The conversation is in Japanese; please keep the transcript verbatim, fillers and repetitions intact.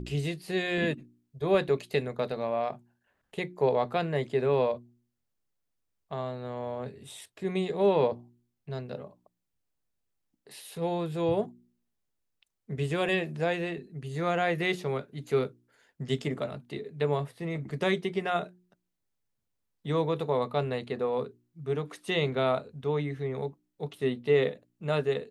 技術どうやって起きてるのかとかは結構わかんないけど、あの、仕組みを、なんだろう、想像、ビジュアルザイゼ、ビジュアライゼーションは一応できるかなっていう。でも普通に具体的な用語とかわかんないけど、ブロックチェーンがどういうふうに起起きていて、なぜ